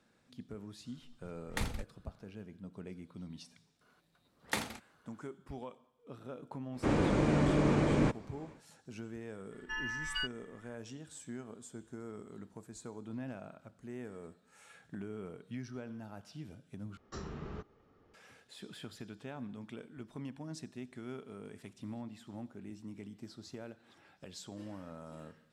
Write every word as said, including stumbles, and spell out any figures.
qui peuvent aussi euh, être partagés avec nos collègues économistes. Donc pour commencer ce propos, je vais euh, juste réagir sur ce que le professeur O'Donnell a appelé euh, le usual narrative. Et donc, sur, sur ces deux termes, donc le, le premier point, c'était que, euh, effectivement, on dit souvent que les inégalités sociales, elles sont euh,